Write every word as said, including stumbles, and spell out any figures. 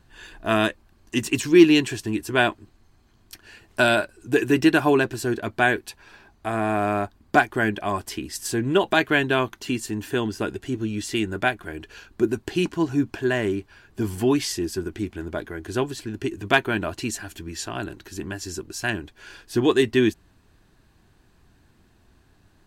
Uh, it's it's really interesting. It's about uh, they, they did a whole episode about uh, background artists. So not background artists in films like the people you see in the background, but the people who play the voices of the people in the background. Because obviously the the background artists have to be silent because it messes up the sound. So what they do is